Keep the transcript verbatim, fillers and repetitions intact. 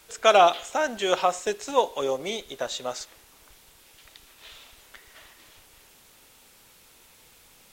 からさんじゅうはち節をお読みいたします。